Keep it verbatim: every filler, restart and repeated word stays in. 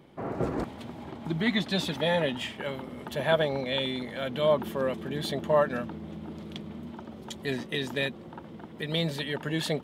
The biggest disadvantage of, to having a, a dog for a producing partner is, is that it means that you're producing